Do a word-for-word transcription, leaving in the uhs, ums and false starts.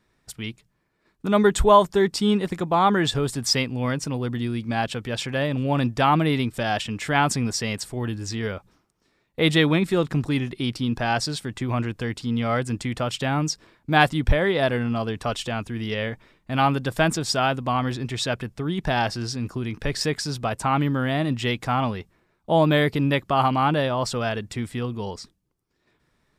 last week. The number twelve thirteen Ithaca Bombers hosted Saint Lawrence in a Liberty League matchup yesterday and won in dominating fashion, trouncing the Saints forty to zero. A J Wingfield completed eighteen passes for two hundred thirteen yards and two touchdowns. Matthew Perry added another touchdown through the air. And on the defensive side, the Bombers intercepted three passes, including pick sixes by Tommy Moran and Jake Connolly. All-American Nick Bahamonde also added two field goals.